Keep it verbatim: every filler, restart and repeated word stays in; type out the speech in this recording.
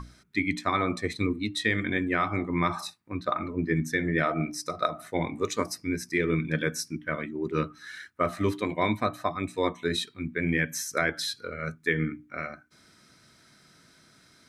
digitale und Technologiethemen in den Jahren gemacht, unter anderem den zehn Milliarden Start-up-Fonds im Wirtschaftsministerium in der letzten Periode, war für Luft- und Raumfahrt verantwortlich und bin jetzt seit äh, dem äh,